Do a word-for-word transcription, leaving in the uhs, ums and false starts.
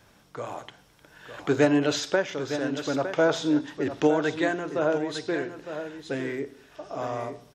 God. But then in a special sense, when a person is born again of the Holy Spirit, they are